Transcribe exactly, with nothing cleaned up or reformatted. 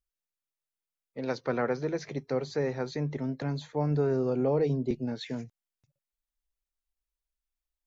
En las palabras del escritor se deja sentir un trasfondo de dolor e indignación.